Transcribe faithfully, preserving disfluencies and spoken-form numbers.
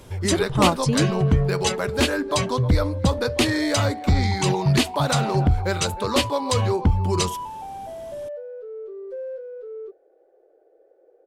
Y recuerdo que no debo perder el poco tiempo de ti. Hay que un dispáralo, el resto lo pongo yo, puros